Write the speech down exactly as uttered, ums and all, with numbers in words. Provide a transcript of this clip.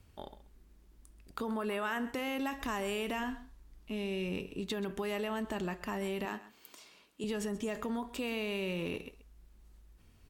como levante la cadera, eh, y yo no podía levantar la cadera, y yo sentía como que